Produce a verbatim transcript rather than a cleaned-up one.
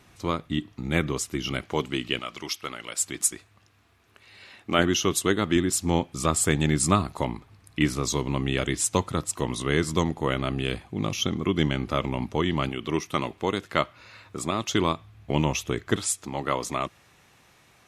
i nedostižne podvige na društvenoj lestvici. Najviše od svega bili smo zasenjeni znakom, izazovnom i aristokratskom zvezdom koja nam je u našem rudimentarnom poimanju društvenog poretka značila ono što je krst mogao značiti.